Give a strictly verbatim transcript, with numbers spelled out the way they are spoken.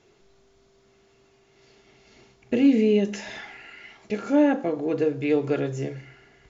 привет какая погода в белгороде